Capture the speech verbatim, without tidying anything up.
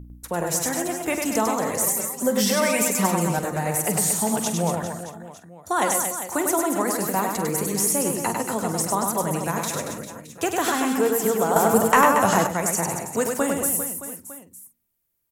Sweater starting at fifty dollars. Luxurious Italian leather bags, and so much more. Plus, Quince only works with factories that use safe, ethical, and responsible manufacturing. Get the high-end goods you'll love without the high price tag with Quince.